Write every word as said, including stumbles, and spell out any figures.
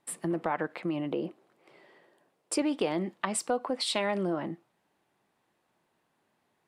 and the broader community. To begin, I spoke with Sharon Lewin.